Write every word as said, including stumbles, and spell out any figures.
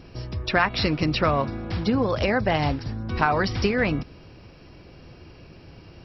traction control, dual airbags, power steering,